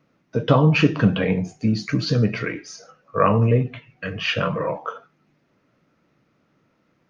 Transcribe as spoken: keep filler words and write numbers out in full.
The township contains these two cemeteries: Round Lake and Shamrock.